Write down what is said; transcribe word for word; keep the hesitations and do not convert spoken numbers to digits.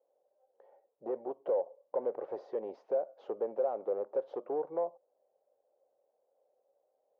Debuttò come professionista subentrando nel terzo turno